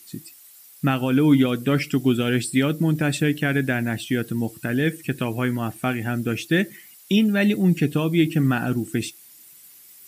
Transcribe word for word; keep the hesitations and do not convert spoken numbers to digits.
مقاله و یادداشت و گزارش زیاد منتشر کرده در نشریات مختلف، کتاب‌های موفقی هم داشته. این ولی اون کتابیه که معروفش